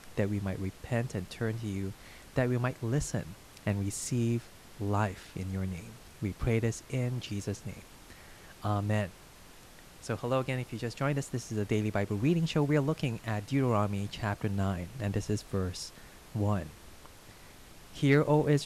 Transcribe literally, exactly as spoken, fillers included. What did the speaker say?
that we might repent and turn to you, that we might listen and receive life in your name. We pray this in Jesus' name. Amen. So hello again, if you just joined us, this is a daily Bible reading show. We are looking at Deuteronomy chapter nine, and this is verse one. Hear, O Israel,